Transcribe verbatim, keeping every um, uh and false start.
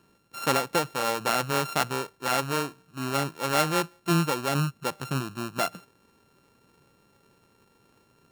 selected for whatever subject, whatever we want, whatever things that we want that person to do, but